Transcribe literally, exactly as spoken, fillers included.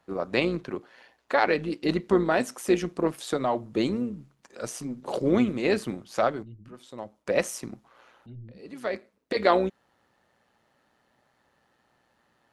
lá dentro, cara, ele, ele por mais que seja um profissional bem, assim, ruim mesmo, sabe? Um Uhum. profissional péssimo, Uhum. ele vai pegar um